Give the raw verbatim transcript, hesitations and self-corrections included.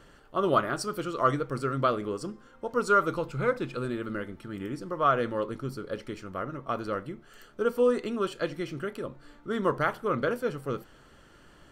On the one hand, some officials argue that preserving bilingualism will preserve the cultural heritage of the Native American communities and provide a more inclusive educational environment. Others argue that a fully English education curriculum will be more practical and beneficial for the